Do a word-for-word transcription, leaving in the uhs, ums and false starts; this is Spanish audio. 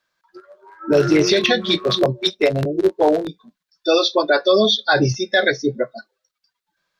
Los dieciocho equipos compiten en un grupo único, todos contra todos a visita recíproca.